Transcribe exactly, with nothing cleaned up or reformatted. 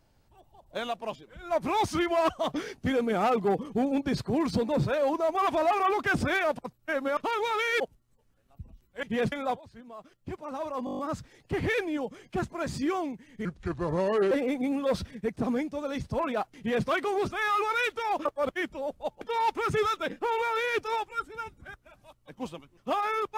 En la próxima. En la próxima. Pídeme algo, un, un discurso, no sé, una mala palabra, lo que sea. Pídeme algo a mí. Y es en la próxima. Qué palabra más, qué genio, qué expresión. En, en los estamentos de la historia. Y estoy con usted, Alvarito. Alvarito. No, presidente. Alvarito, presidente. Escúchame.